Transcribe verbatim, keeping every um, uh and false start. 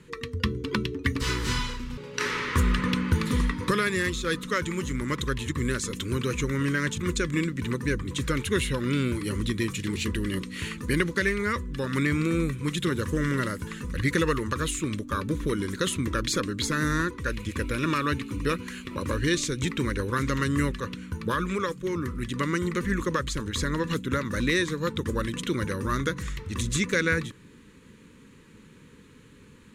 Kolani yansha itukadi muji mama tukadi kunya sa tungondo achongo milanga chimu chabinu bidima bya bichitano tukoshongu ya mujinde chidi mushinto ne bende bukalenga bwa munemu mujito ja ko mungala kabikala balomba kasumbuka bufole likasumbuka bisaba bisa kadikatana malwa dikubya babahesha jituma da uranda manyoka balumula polo lujiba manyiba filuka babisa bisanga baphatula mbaleza fatoko bwana jitunga da uranda jitijikala